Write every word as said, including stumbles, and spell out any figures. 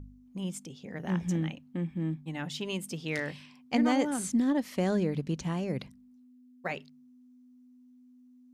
needs to hear that mm-hmm. tonight. Mm-hmm. You know, she needs to hear. And that it's not a failure to be tired. Right.